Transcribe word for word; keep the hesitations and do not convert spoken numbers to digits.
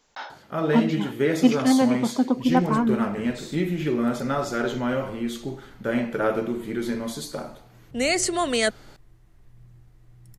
além de diversas ações de monitoramento e vigilância nas áreas de maior risco da entrada do vírus em nosso estado. Neste momento,